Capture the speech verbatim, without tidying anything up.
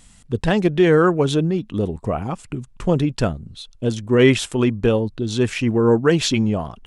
The Tankadere was a neat little craft of twenty tons, as gracefully built as if she were a racing yacht.